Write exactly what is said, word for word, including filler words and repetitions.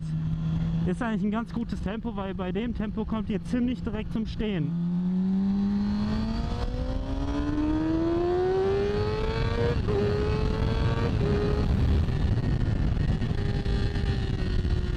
ist eigentlich ein ganz gutes Tempo, weil bei dem Tempo kommt ihr ziemlich direkt zum Stehen.